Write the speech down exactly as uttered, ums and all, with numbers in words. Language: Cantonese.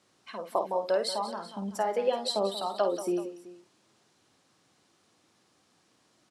憑服務隊所能控制的因素所導致